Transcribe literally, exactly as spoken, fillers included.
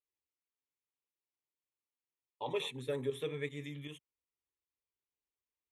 Ama şimdi sen Göztepe pek iyi değil diyorsun.